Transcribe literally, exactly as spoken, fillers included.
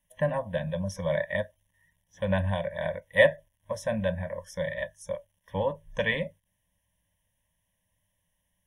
den av den, det måste vara ett. Så den här är ett och sen den här också är ett. Så två, tre.